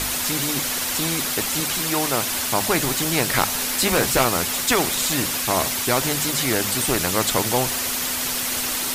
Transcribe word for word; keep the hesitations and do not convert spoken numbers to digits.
G P G G P U 呢啊绘图晶片卡，基本上呢就是啊聊天机器人之所以能够成功